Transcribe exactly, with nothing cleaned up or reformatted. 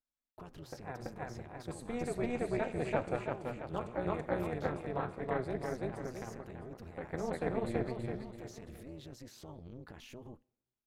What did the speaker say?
quatrocentos e dezesseis. The speed at which the shutter not only adjusts the light that goes into the camera, but can also be used. Cervejas e só um cachorro